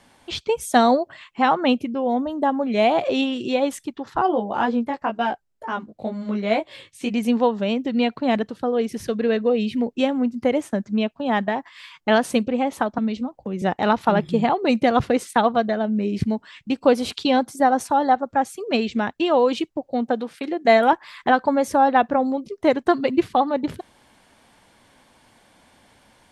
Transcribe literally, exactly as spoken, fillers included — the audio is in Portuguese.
Distinção realmente do homem e da mulher, e, e é isso que tu falou. A gente acaba, ah, como mulher, se desenvolvendo. Minha cunhada, tu falou isso sobre o egoísmo, e é muito interessante. Minha cunhada, ela sempre ressalta a mesma coisa. Ela fala que Uhum. realmente ela foi salva dela mesma, de coisas que antes ela só olhava para si mesma. E hoje, por conta do filho dela, ela começou a olhar para o mundo inteiro também de forma diferente.